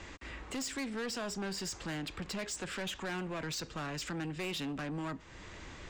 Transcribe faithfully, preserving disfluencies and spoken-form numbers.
This reverse osmosis plant protects the fresh groundwater supplies from invasion by more